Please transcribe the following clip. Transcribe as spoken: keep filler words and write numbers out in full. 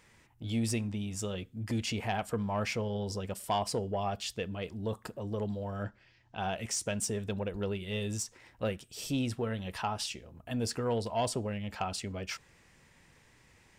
using these like Gucci hat from Marshalls, like a Fossil watch that might look a little more uh, expensive than what it really is. Like, he's wearing a costume, and this girl's also wearing a costume by